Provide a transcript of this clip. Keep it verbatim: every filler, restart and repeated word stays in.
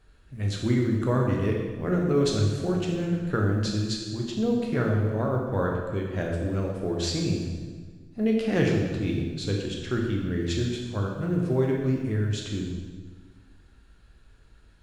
As we regarded it one of those unfortunate occurrences which no care on our part could have well foreseen, and a casualty such as turkey racers are unavoidably heirs to.